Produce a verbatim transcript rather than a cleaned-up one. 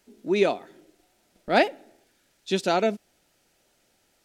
we are, right? Just out of